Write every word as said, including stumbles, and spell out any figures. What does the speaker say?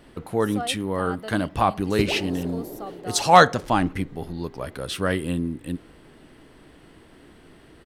according to our kind of population, and it's hard to find people who look like us, right? And, and